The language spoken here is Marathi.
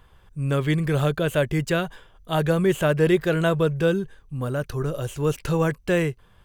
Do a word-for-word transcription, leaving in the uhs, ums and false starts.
नवीन ग्राहकासाठीच्या आगामी सादरीकरणाबद्दल मला थोडं अस्वस्थ वाटतंय.